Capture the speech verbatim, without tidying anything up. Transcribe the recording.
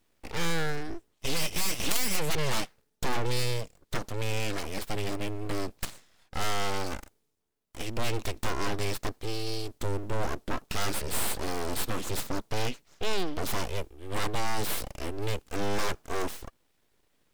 Uh, yeah, yeah, yeah, even like told me, talk to me like yesterday. I mean, that uh, he's doing TikTok all this, tapi to do a podcast is uh, it's not his forte. Mm. That's why it rather need a lot of